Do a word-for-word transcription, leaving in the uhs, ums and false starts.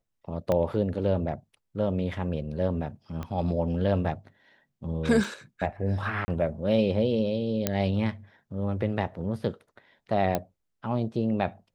พอโตขึ้นก็เริ่มแบบเริ่มมีเขม็นเริ่มแบบเอ่อฮอร์โมนเริ่มแบบเออแบบพุ่งพล่านแบบเฮ้ยเฮ้ยเฮ้ยอะไรเงี้ยเออมันเป็นแบบผมรู้สึกแต่เอาจริงๆแบบ